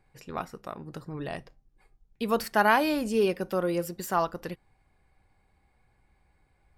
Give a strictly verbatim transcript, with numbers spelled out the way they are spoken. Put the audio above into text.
если вас это вдохновляет. И вот вторая идея, которую я записала, которая